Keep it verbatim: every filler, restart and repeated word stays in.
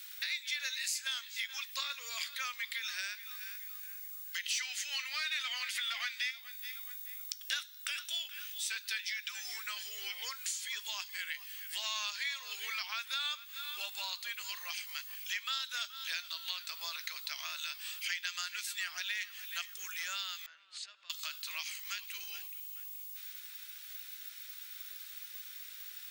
نجي للإسلام يقول طالعوا أحكامي كلها بتشوفون وين العنف اللي عندي؟ دققوا ستجدونه عنف في ظاهره، ظاهره العذاب وباطنه الرحمة. لماذا؟ لأن الله تبارك وتعالى حينما نثني عليه نقول يا من سبقت رحمته